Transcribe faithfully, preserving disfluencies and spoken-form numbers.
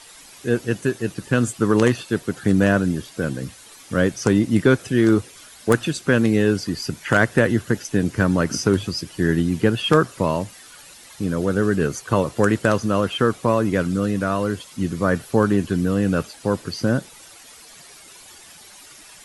it, it, it depends the relationship between that and your spending, right? So you, you go through what your spending is, you subtract out your fixed income like Social Security, you get a shortfall, you know, whatever it is, call it forty thousand dollars shortfall, you got a million dollars, you divide forty into a million, that's four percent.